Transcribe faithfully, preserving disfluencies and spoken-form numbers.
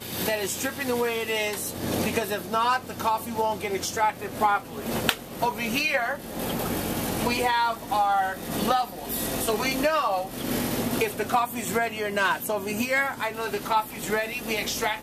that it's dripping the way it is, because if not, the coffee won't get extracted properly. Over here, we have our levels. So we know if the coffee's ready or not. So over here, I know the coffee's ready. We extract